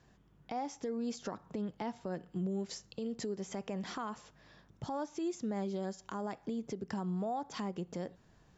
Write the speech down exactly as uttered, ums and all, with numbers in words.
As the restructuring effort moves into the second half, policy measures are likely to become more targeted.